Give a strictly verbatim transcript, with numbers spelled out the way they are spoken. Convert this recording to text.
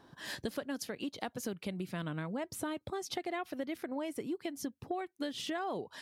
The footnotes for each episode can be found on our website. Plus, check it out for the different ways that you can support the show.